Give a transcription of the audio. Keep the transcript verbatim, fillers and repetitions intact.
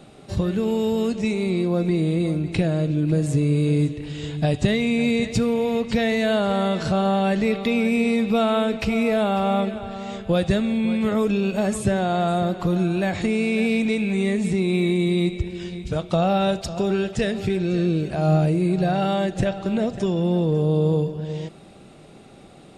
خلودي ومنك المزيد أتيتك يا خالقي باكيا ودمع الأسى كل حين يزيد فقد قلت في الآي لا تقنطوا